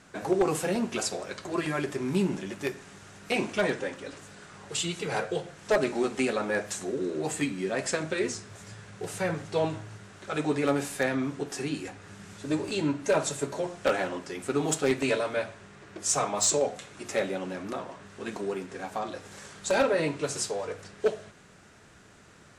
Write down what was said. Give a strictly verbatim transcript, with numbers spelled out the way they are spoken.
Går att förenkla svaret? Går att göra lite mindre, lite enklare helt enkelt? Och kikar vi här, åtta, det går att dela med två och fyra exempelvis. Och femton, ja, det går att dela med fem och tre. Så det går inte alltså förkorta det här någonting. För då måste jag ju dela med samma sak i täljan och nämna. Va? Och det går inte i det här fallet. Så här är det enklaste svaret.